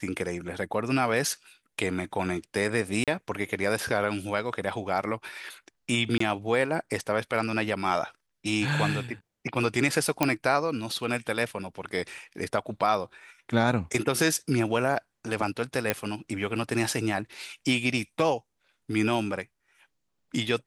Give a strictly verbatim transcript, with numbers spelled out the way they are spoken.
increíble. Recuerdo una vez que me conecté de día porque quería descargar un juego, quería jugarlo, y mi abuela estaba esperando una llamada. Y cuando, ti- y cuando tienes eso conectado, no suena el teléfono porque está ocupado. Claro. Entonces mi abuela levantó el teléfono y vio que no tenía señal y gritó mi nombre. Y yo